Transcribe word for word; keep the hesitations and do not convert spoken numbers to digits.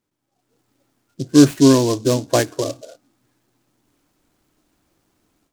The first rule of Don't Fight Club.